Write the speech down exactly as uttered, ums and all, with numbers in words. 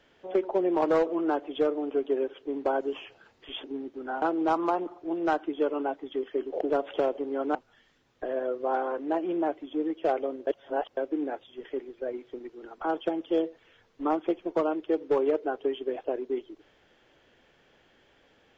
فکر کنیم حالا اون نتیجه رو اونجا گرفتیم، بعدش پیش میدونم نه من اون نتیجه رو نتیجه خیلی خوب حفظ کردیم یا نه، و نه این نتیجه رو که الان بحث کردیم نتیجه خیلی ضعیفی میدونم، هرچند که من فکر میکنم که باید نتایج بهتری بگیریم.